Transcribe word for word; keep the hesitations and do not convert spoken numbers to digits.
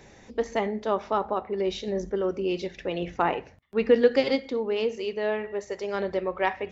percent of our population is below the age of twenty-five. We could look at it two ways. Either we're sitting on a demographic